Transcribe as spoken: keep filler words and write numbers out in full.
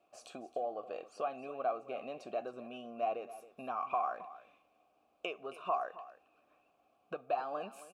to all of it. So I knew what I was getting into. That doesn't mean that it's not hard. It was hard. The balance